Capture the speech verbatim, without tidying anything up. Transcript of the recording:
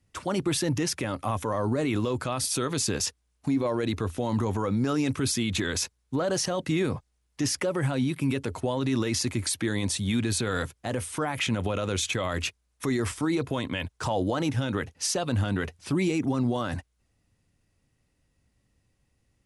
twenty percent discount off our already low-cost services. We've already performed over a million procedures. Let us help you. Discover how you can get the quality LASIK experience you deserve at a fraction of what others charge. For your free appointment, call one eight hundred seven hundred three eight one one.